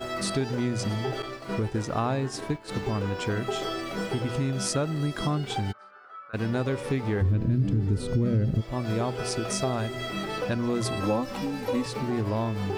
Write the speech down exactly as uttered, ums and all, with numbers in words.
stood musing, with his eyes fixed upon the church, he became suddenly conscious that another figure had entered the square upon the opposite side, and was walking hastily along